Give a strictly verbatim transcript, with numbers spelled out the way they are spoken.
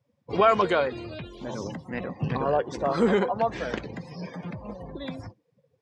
Where am I going? Middle. Middle. Middle. I like your style. I'm on there. Please.